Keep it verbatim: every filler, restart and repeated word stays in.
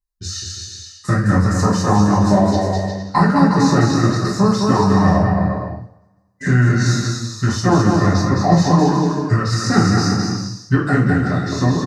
Thinking of the first domino fall, I'd like to say that the first domino is your starting place, but also, in a sense, your ending place. So